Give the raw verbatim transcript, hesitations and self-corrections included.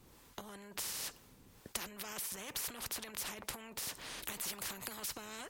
Und dann war es selbst noch zu dem Zeitpunkt, als ich im Krankenhaus war,